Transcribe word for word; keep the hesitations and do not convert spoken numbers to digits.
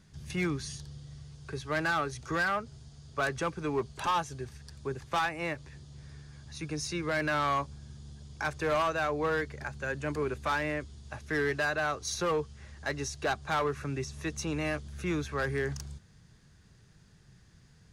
fuse, because right now it's ground, but I jump with it with positive with a five amp. As you can see right now, after all that work, after I jump it with a five amp, I figured that out. So I just got power from this fifteen amp fuse right here.